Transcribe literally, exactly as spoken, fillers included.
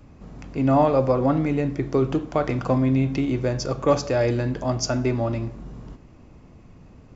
In all about one million people took part in community events across the island on Sunday morning